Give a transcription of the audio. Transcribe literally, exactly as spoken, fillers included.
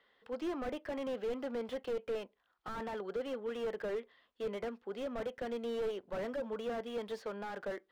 புதிய மடிக்கணினி வேண்டும் என்று கேட்டேன். ஆனால் உதவி ஊழியர்கள் என்னிடம் புதிய மடிக்கணினியை வழங்க முடியாது என்று சொன்னார்கள்.